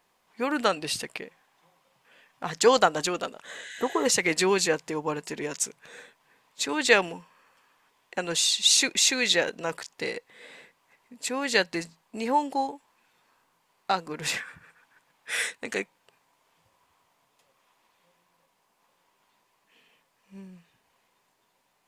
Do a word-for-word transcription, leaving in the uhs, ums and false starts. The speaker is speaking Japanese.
ヨルダンでしたっけ？あ、ジョーダンだ、ジョーダンだ。どこでしたっけジョージアって呼ばれてるやつ。ジョージアも、あの、州、州じゃなくて、ジョージアって日本語、あ、グルジア。なんか、うん。